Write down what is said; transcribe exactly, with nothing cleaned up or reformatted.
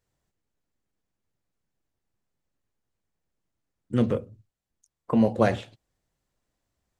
No, pero ¿como cuál?